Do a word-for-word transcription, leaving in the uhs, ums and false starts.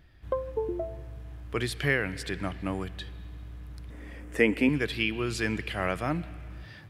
But his parents did not know it. Thinking that he was in the caravan,